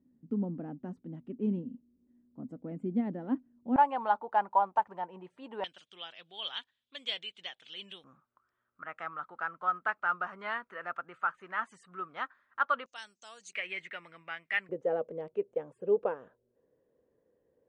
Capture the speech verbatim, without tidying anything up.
untuk memberantas penyakit ini. Konsekuensinya adalah orang yang melakukan kontak dengan individu yang tertular Ebola menjadi tidak terlindung. Mereka yang melakukan kontak tambahnya tidak dapat divaksinasi sebelumnya atau dipantau jika ia juga mengembangkan gejala penyakit yang serupa.